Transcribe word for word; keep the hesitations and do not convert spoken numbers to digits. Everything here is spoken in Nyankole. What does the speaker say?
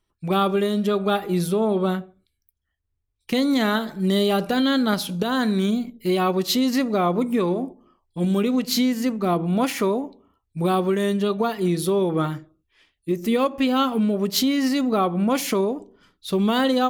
bwaburengyo bwa izooba. Kenya neyatana na Sudani eya bukiizi bwa buryo omuri bukiizi bwa bumosho bwa burengyo bwa izooba. Ethiopia omu bukiizi bwa bumosho, Somalia